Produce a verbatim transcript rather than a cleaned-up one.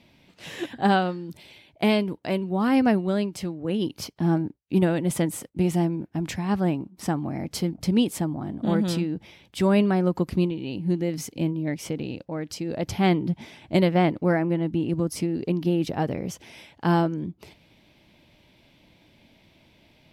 um, and and why am I willing to wait? Um, you know, in a sense, because I'm I'm traveling somewhere to to meet someone, or mm-hmm. to join my local community who lives in New York City, or to attend an event where I'm going to be able to engage others. Um,